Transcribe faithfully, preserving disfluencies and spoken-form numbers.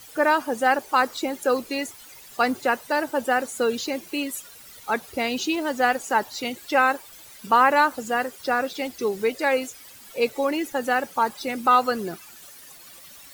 इकरा हजार पांचशें चवतीस, पंच्यात्तर हजार सयशें तीस, अठ्ठ्यायंशी हजार सातशें चार, बारा हजार चारशें चोव्वेचाळीस, एकोणीस हजार पांचशें बावन्न.